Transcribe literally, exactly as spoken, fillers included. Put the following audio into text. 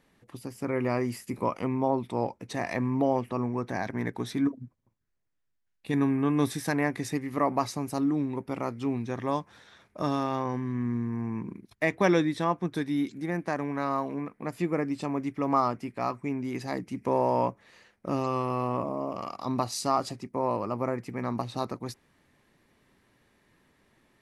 Posso essere realistico, è molto, cioè è molto a lungo termine, così lungo che non, non- non si sa neanche se vivrò abbastanza a lungo per raggiungerlo. Ehm, è quello, diciamo, appunto di diventare una, un- una figura, diciamo, diplomatica, quindi, sai, tipo ambasciata, cioè tipo lavorare tipo in ambasciata,